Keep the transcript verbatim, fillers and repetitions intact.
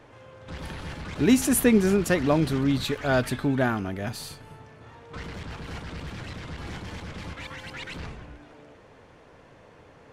At least this thing doesn't take long to reach uh, to cool down, I guess.